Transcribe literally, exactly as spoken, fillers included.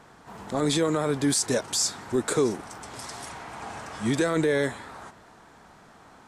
As long as you don't know how to do steps, we're cool. You down there.